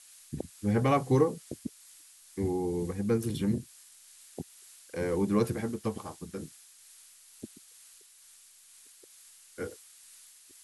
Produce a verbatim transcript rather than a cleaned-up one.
بحب العب كوره، وبحب انزل جيم. آه، ودلوقتي بحب الطبخ عامه.